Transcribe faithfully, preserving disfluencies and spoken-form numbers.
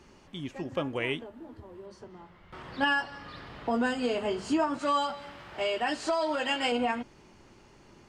艺术氛围。木头有什么？那我们也很希望说，诶，咱所有咱的乡。